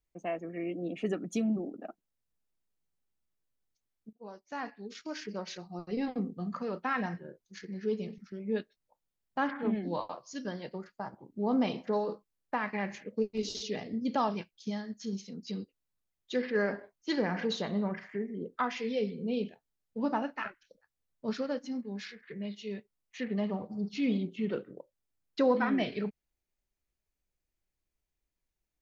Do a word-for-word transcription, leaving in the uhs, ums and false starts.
下就是你是怎么精读的？我在读硕士的时候，因为我们文科有大量的就是那 reading 就是阅读，但是嗯我基本也都是泛读，我每周大概只会选一到两篇进行精读，就是基本上是选那种十几、二十页以内的，我会把它打出来。我说的精读是指那句，是指那种一句一句的读，就我把每嗯一个